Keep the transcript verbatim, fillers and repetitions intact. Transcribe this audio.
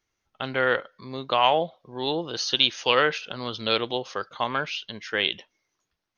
Under Mughal rule the city flourished and was notable for commerce and trade.